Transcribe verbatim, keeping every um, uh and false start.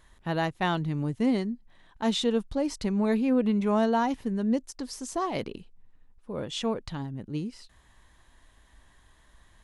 Had I found him within, I should have placed him where he would enjoy life in the midst of society, for a short time at least.